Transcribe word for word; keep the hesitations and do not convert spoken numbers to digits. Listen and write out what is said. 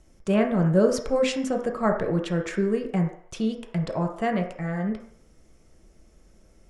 Stand on those portions of the carpet which are truly antique and authentic and